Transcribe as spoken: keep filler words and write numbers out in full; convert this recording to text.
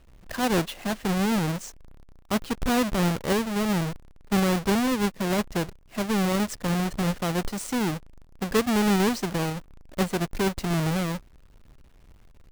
cottage half in ruins, occupied by an old woman whom I dimly recollected having once gone with my father to see, a good many years ago, as it appeared to me now.